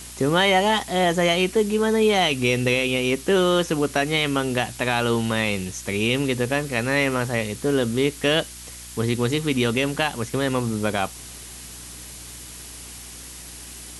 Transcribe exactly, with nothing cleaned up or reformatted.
Cuma ya eh, saya itu gimana ya, genrenya itu sebutannya emang nggak terlalu mainstream gitu kan, karena emang saya itu lebih ke musik-musik video game kak, meskipun emang beberapa